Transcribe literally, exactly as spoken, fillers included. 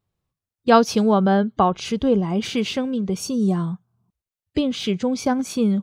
邀请我们保持对来世生命的信仰，并始终相信